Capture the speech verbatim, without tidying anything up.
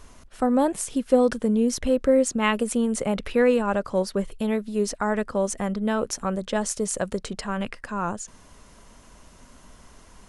For months he filled the newspapers, magazines, and periodicals with interviews, articles, and notes on the justice of the Teutonic cause.